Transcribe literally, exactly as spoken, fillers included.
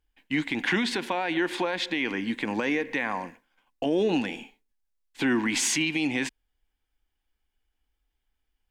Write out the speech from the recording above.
You can crucify your flesh daily. You can lay it down only through receiving his